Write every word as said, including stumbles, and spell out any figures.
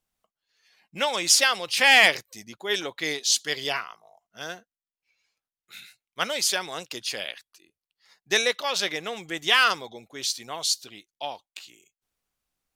noi siamo certi di quello che speriamo, eh? Ma noi siamo anche certi delle cose che non vediamo con questi nostri occhi.